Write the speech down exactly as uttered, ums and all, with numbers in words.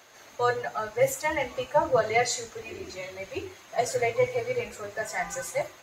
और western MP का Gwalior Shivpuri reason में भी आइसोलेटेड हेवी रेनफॉल का चांसेस है।